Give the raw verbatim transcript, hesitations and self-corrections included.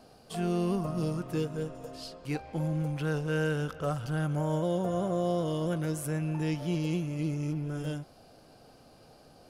وجودش یه عمر قهرمان زندگیمه.